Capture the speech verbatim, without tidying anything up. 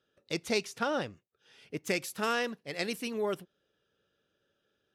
It takes time. It takes time, and anything worth